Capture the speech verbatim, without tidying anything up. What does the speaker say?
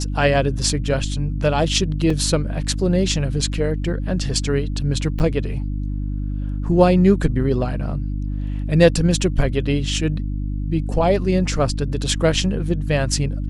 I added the suggestion that I should give some explanation of his character and history to Mister Peggotty, who I knew could be relied on, and that to Mister Peggotty should be quietly entrusted the discretion of advancing